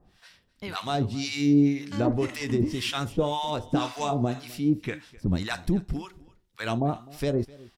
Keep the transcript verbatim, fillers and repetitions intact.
La magie, la beauté de ses chansons, sa voix magnifique. Il a tout pour vraiment faire